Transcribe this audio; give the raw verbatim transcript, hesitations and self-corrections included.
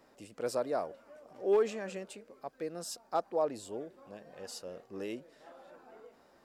empresarial. Hoje a gente apenas atualizou, né, essa lei